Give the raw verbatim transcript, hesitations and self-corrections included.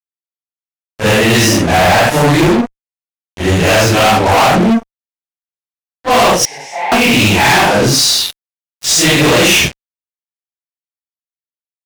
That it isn't bad for you? It has not rotten? Well, society has stimulation.